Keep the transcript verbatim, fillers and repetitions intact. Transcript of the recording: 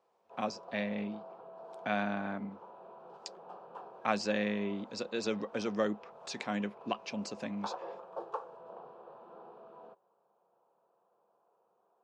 as a um, as a as a as a as a rope to kind of latch onto things.